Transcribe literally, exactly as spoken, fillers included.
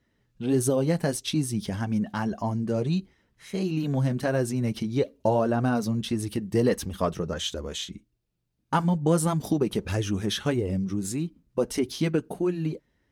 رضایت از چیزی که همین الان داری خیلی مهمتر از اینه که یه عالمه از اون چیزی که دلت میخواد رو داشته باشی. اما بازم خوبه که پژوهش‌های امروزی با تکیه به کلی